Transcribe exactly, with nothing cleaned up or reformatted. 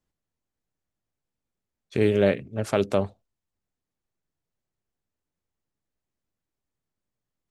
Sí, le, le faltó.